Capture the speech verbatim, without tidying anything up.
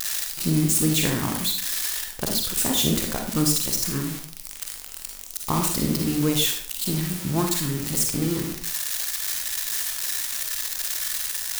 in his leisure hours, but his profession took up most of his time. Often did he wish he had more time at his command.